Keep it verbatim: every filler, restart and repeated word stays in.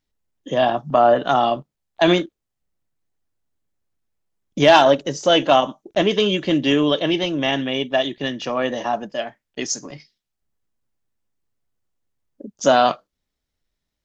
Yeah, but um, I mean, yeah, like it's like um, anything you can do, like anything man-made that you can enjoy, they have it there, basically. It's uh,